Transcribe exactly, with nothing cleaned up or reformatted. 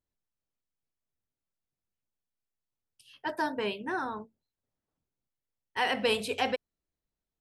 Eu também, não. É, é bem, di- é bem